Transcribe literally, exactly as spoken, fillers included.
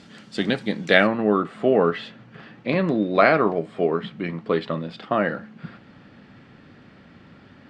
significant downward force and lateral force being placed on this tire.